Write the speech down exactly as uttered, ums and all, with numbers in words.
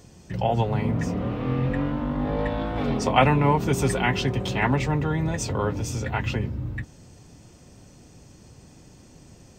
all the lanes. So I don't know if this is actually the camera's rendering this or if this is actually